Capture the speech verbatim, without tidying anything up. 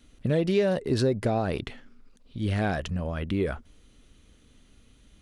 An idea is a guide. He had no idea.